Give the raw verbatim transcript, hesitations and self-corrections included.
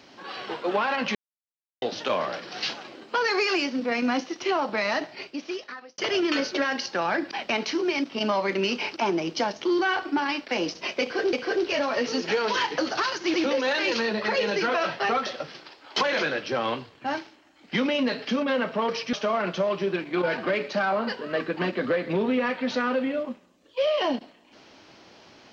Why don't you tell the whole story? Well, there really isn't very much to tell, Brad. You see, I was sitting in this drugstore, and two men came over to me, and they just loved my face. They couldn't, they couldn't get over. This is Joan, honestly, two men in, in, in, in a drug, drugstore. Wait a minute, Joan. Huh? You mean that two men approached your store and told you that you had great talent and they could make a great movie actress out of you? Yeah.